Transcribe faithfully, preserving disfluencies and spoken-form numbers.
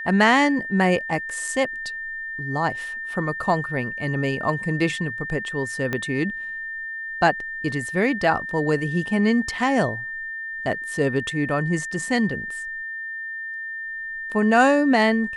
A man may accept life from a conquering enemy on condition of perpetual servitude, but it is very doubtful whether he can entail that servitude on his descendants. For no man